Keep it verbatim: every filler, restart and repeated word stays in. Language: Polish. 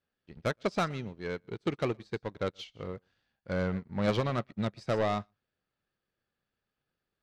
dzień. Tak, czasami mówię, córka lubi sobie pograć. Moja żona napisała